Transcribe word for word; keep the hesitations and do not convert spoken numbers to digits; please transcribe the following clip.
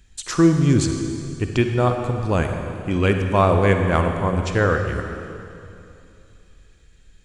It's true music. It did not complain. He laid the violin down upon the chair again.